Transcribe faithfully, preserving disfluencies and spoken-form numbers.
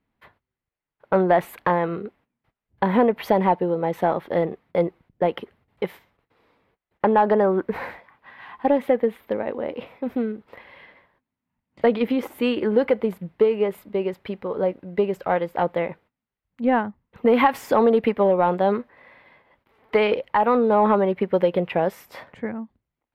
unless I'm one hundred percent happy with myself, and, and like, if I'm not gonna, how do I say this the right way? Like, if you see, look at these biggest, biggest people, like, biggest artists out there. Yeah. They have so many people around them. They, I don't know how many people they can trust. True.